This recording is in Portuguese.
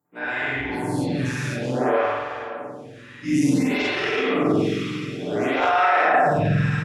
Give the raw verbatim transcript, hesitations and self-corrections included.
Existe